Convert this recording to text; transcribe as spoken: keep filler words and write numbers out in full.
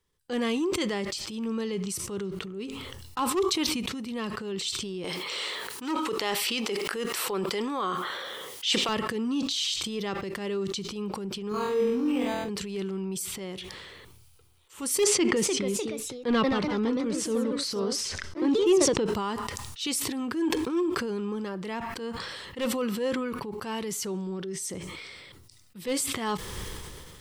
Înainte de a citi numele dispărutului, a avut certitudinea că îl știe. Nu putea fi decât Fontenoy și parcă nici știrea pe care o citi în continuare nu era pentru el un mister. Fusese găsit în apartamentul său luxos, întins pe pat și strângând încă în mâna dreaptă revolverul cu care se omorâse. Vestea